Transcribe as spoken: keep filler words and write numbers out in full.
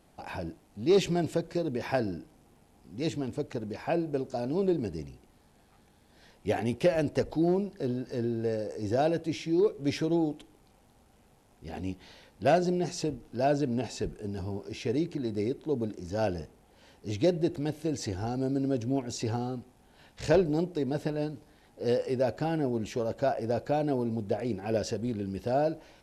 حل. ليش ما نفكر بحل؟ ليش ما نفكر بحل بالقانون المدني؟ يعني كأن تكون ال ال إزالة الشيوع بشروط. يعني لازم نحسب لازم نحسب انه الشريك اللي دا يطلب الازاله ايش قد تمثل سهامه من مجموع السهام. خل ننطي مثلا اذا كانوا الشركاء اذا كانوا المدعين على سبيل المثال